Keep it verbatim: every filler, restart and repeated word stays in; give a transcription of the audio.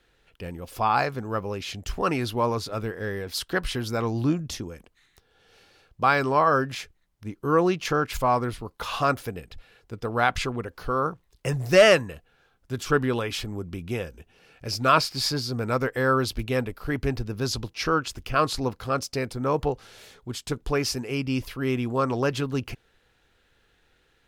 Daniel five and Revelation twenty, as well as other areas of scriptures that allude to it. By and large, the early church fathers were confident that the rapture would occur, and then the tribulation would begin. As Gnosticism and other errors began to creep into the visible church, the Council of Constantinople, which took place in A D three eighty-one, allegedly